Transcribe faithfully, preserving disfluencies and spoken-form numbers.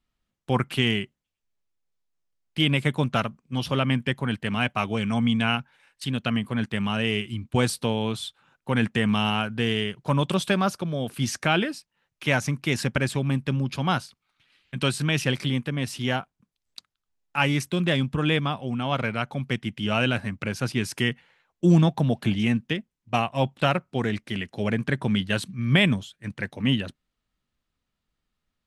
porque tiene que contar no solamente con el tema de pago de nómina, sino también con el tema de impuestos, con el tema de, con otros temas como fiscales que hacen que ese precio aumente mucho más. Entonces me decía el cliente, me decía, ahí es donde hay un problema o una barrera competitiva de las empresas, y es que uno como cliente va a optar por el que le cobre, entre comillas, menos, entre comillas.